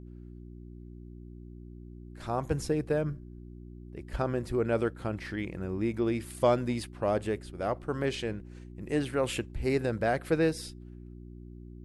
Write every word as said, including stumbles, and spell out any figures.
compensate them. They come into another country and illegally fund these projects without permission, and Israel should pay them back for this.